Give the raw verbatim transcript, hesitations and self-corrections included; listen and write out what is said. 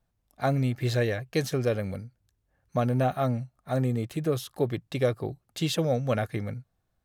आंनि भिसाया केन्सेल जादोंमोन, मानोना आं आंनि नैथि द'ज क'विड टिकाखौ थि समाव मोनाखैमोन।